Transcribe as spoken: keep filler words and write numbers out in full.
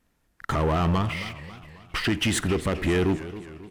kałamarz, przycisk do papieru,